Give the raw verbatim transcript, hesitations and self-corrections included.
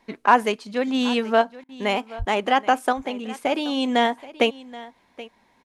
azeite de oliva, né? Na hidratação tem glicerina, tem